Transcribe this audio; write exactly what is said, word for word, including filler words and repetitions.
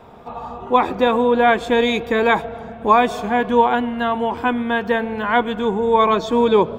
وحده لا شريك له، وأشهد أن محمدًا عبده ورسوله